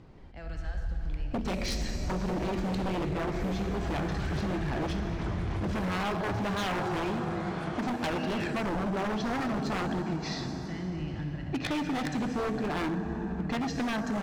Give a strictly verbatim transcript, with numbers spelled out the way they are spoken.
Een tekst over een eventuele belfusie of luisterfusie met huizen, een verhaal over de H O V of een uitleg waarom een blauwe zone noodzakelijk is. Ik geef er echter de voorkeur aan om kennis te laten